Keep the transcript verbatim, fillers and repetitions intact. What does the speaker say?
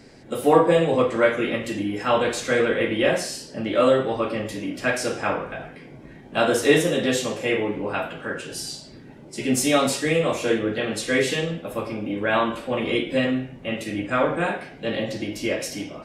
The four pin will hook directly into the Haldex trailer A B S, and the other will hook into the Texa power pack. Now this is an additional cable you will have to purchase. So you can see on screen, I'll show you a demonstration of hooking the round twenty-eight pin into the power pack, then into the T X T box.